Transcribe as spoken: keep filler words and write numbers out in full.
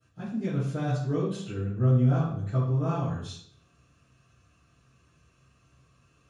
I can get a fast roadster and run you out in a couple of hours.